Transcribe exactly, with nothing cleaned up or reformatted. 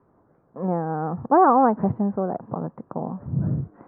Yeah. Why are all my questions so like political?